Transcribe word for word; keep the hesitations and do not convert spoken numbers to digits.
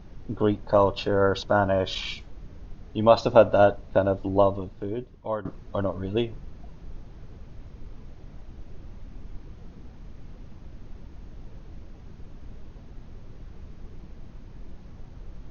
Greek culture, Spanish. You must have had that kind of love of food, or or not really.